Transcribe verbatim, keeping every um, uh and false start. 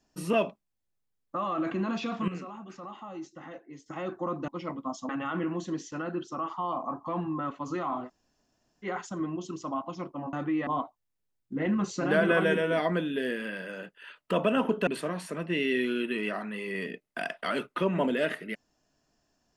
بالظبط. اه لكن انا شايف ان مم. صلاح بصراحه يستحق يستحق الكره الدهشة بتاع صلاح، يعني عامل موسم السنه دي بصراحه ارقام فظيعه، هي احسن من موسم سبعتاشر تمنتاشر اه، لانه السنه لا دي لا لا لا لا الراجل. عامل آه، طب انا كنت بصراحه السنه دي يعني آه، القمه من الاخر يعني.